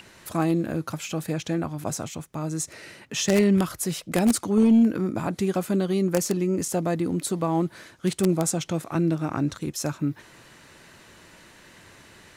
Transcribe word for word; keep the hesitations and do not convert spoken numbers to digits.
freien äh, Kraftstoff herstellen, auch auf Wasserstoffbasis. Shell macht sich ganz grün, äh, hat die Raffinerien, Wesseling ist dabei, die umzubauen, Richtung Wasserstoff, andere Antriebssachen.